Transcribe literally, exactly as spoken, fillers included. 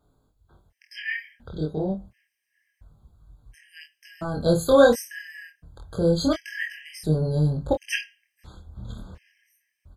그리고 에스오에스 그 신호 수 있는 폭